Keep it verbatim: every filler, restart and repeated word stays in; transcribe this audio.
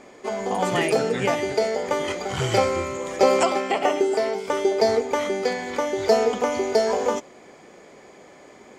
Oh my god. Yeah.